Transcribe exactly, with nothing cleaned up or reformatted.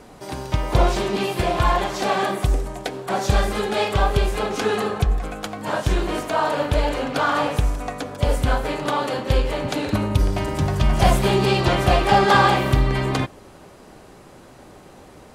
Fortunately, they had a chance, a chance to make all things come true. Now truth is part of their lives. There's nothing more that they can do. Destiny will take a life.